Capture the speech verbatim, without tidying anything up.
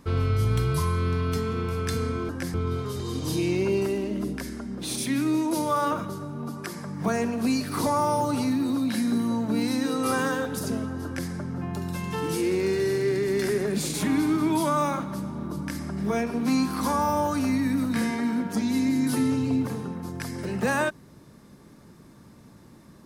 Yeshua, when we call you, you will answer. Yeshua, when we call you, you deliver. And